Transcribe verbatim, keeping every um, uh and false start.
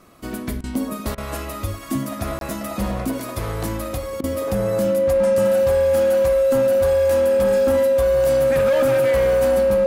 Perdóname,